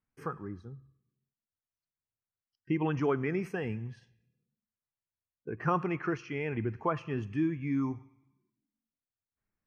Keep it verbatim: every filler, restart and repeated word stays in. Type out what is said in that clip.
different reason. People enjoy many things that accompany Christianity, but the question is, do you